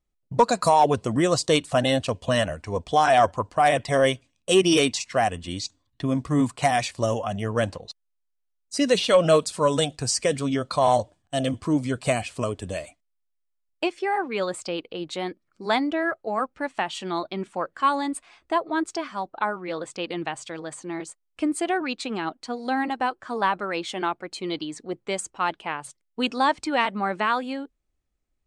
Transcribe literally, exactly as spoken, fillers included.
Book a call with the Real Estate Financial Planner to apply our proprietary eighty-eight strategies to improve cash flow on your rentals. See the show notes for a link to schedule your call and improve your cash flow today. If you're a real estate agent, lender, or professional in Fort Collins that wants to help our real estate investor listeners, consider reaching out to learn about collaboration opportunities with this podcast. We'd love to add more value